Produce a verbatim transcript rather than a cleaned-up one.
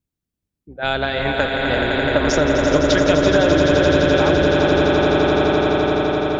لا، لا، يعني أنت يعني أنت مثلًا جرّبت تشجّع فرقة ال